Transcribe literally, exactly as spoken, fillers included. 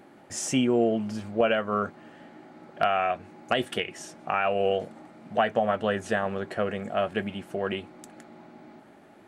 sealed whatever uh, knife case. I will wipe all my blades down with a coating of W D forty.